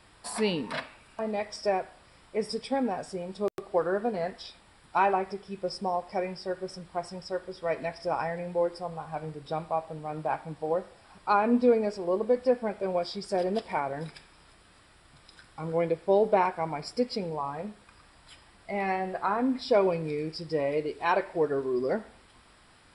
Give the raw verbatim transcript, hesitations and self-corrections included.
seam. My next step is to trim that seam to a quarter of an inch. I like to keep a small cutting surface and pressing surface right next to the ironing board so I'm not having to jump up and run back and forth. I'm doing this a little bit different than what she said in the pattern. I'm going to fold back on my stitching line, and I'm showing you today the add a quarter ruler.